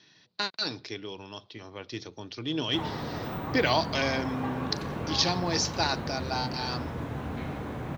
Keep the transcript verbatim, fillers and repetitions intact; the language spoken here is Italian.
anche loro un'ottima partita contro di noi, però ehm, diciamo è stata la